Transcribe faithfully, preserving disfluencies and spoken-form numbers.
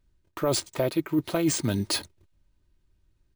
Prosthetic replacement.